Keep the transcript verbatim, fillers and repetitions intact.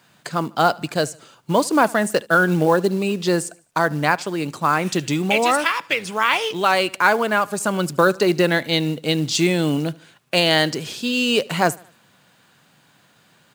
come up because most of my friends that earn more than me just are naturally inclined to do more. It just happens, right? Like, I went out for someone's birthday dinner in, in June, and he has